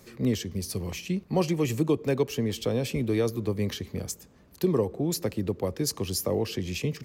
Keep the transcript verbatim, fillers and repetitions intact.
mniejszych miejscowości możliwość wygodnego przemieszczania się i dojazdu do większych miast. W tym roku z takiej dopłaty skorzystało sześćdziesiąt